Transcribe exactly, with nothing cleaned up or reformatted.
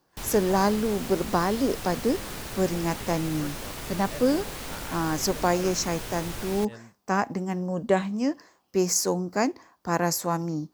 selalu berbalik pada peringatan ni. Kenapa? Ha, supaya syaitan tu tak dengan mudahnya pesongkan para suami.